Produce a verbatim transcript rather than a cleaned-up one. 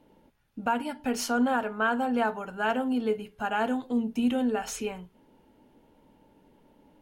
Varias personas armadas le abordaron y le dispararon un tiro en la sien.